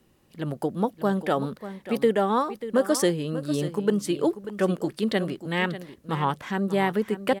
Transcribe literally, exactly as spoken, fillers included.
là một cột mốc quan trọng, vì từ đó mới có sự hiện diện của binh sĩ Úc trong cuộc chiến tranh Việt Nam mà họ tham gia với tư cách